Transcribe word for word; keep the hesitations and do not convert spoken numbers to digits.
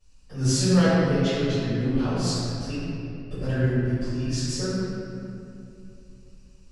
And the sooner I can get you into your new house complete, the better you will be pleased, sir.